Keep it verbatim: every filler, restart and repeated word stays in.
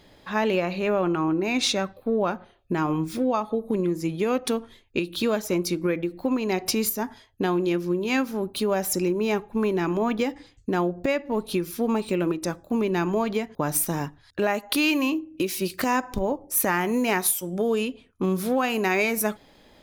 Hali ya hewa unaonesha kuwa na mvua, huku nyuzi joto ikiwa sentigredi kumi na tisa na unyevunyevu ukiwa asilimia kumi na moja na upepo ukivuma kilomita kumi na moja kwa saa. Lakini ifikapo saa nne asubuhi mvua inaweza